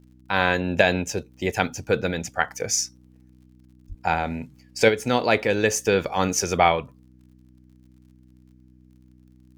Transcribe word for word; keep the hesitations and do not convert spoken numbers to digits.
and then to the attempt to put them into practice. Um, so it's not like a list of answers about